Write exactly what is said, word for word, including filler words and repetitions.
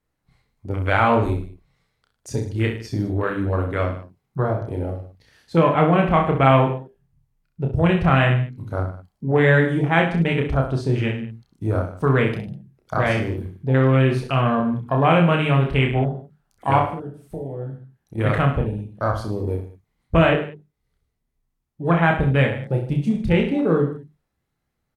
the valley to get to where you want to go. Right. You know? So I want to talk about the point in time okay. where you had to make a tough decision yeah. for Rakin. Absolutely. Right? There was um, a lot of money on the table yeah. offered for yeah. the company. Absolutely. But what happened there? Like, did you take it or?